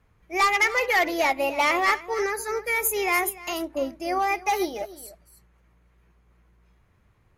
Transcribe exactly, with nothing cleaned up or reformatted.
La gran mayoría de las vacunas son crecidas en cultivo de tejidos.